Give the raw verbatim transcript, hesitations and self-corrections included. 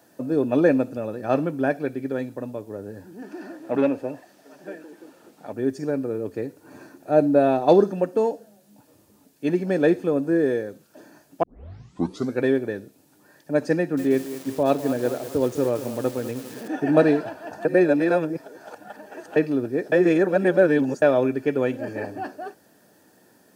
வந்து ஒரு நல்ல எண்ணத்தினால தான் யாருமே பிளாக்கில் டிக்கெட் வாங்கி படம் பார்க்கக்கூடாது அப்படி தானே சார், அப்படி வச்சுக்கலான்றது ஓகே. அண்ட் அவருக்கு மட்டும் என்றைக்குமே லைஃப்பில் வந்து பிரச்சனை கிடையவே கிடையாது. ஏன்னா சென்னை டுவெண்ட்டி எயிட் இப்போ ஆர்கே நகர் அடுத்த வல்சர்வாக்கம் படம் பெயிண்டிங் இது மாதிரி டைட்டில் இருக்குது. அவர்கிட்ட கேட்டு வாங்கிக்கோங்க.